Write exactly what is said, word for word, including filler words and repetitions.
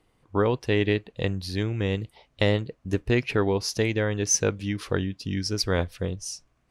rotate it and zoom in, and the picture will stay there in the sub view for you to use as reference.